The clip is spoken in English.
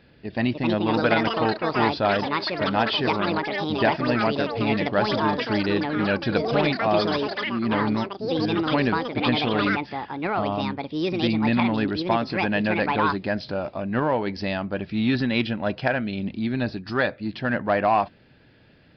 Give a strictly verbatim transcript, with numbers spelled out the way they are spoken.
If anything, if anything, a little bit on the cool, cool side, not but not shivering. You definitely want their pain aggressively treated, you know, to the point of, you know, no, to the point of potentially um, being minimally responsive, and I know that goes against a, a neuro exam, but if you use an agent like ketamine, even as a drip, you turn it right off.